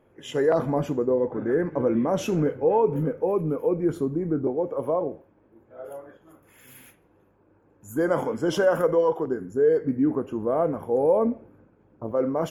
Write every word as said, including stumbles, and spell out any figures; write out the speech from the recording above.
שייך משהו בדור הקודם, אבל משהו מאוד מאוד מאוד יסודי בדורות עברו. זה נכון, זה שייך לדור הקודם, זה בדיוק התשובה, נכון, אבל משהו